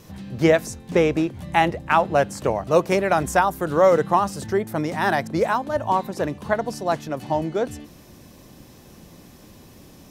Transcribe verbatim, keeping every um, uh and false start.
gifts, baby, and outlet store. Located on Southford Road across the street from the Annex, the outlet offers an incredible selection of home goods,